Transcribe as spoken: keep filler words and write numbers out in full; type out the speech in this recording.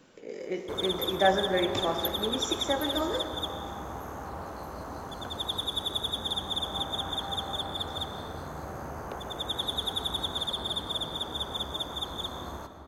It, it, it doesn't really cost like maybe six, seven dollars.